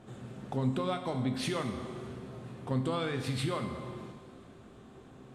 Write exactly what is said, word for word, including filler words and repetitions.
con toda convicción, con toda decisión,